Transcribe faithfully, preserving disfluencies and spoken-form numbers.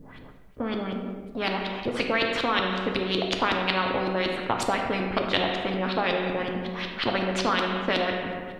Mm, yeah, it's a great time to be planning out all those upcycling projects in your home and having the time to